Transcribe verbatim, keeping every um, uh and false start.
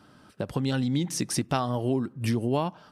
La première limite, c'est que c'est pas un rôle du roi